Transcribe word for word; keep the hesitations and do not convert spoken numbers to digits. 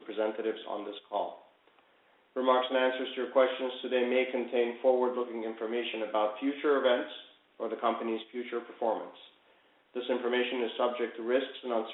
representatives on this call. Remarks and answers to your questions today may contain forward-looking information about future events or the company's future performance. This information is subject to risks and uncertainties